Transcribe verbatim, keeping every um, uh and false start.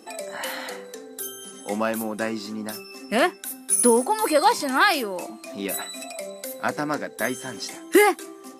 お前も大事にな。え？どこも怪我してないよ。いや、頭が大惨事だ。え？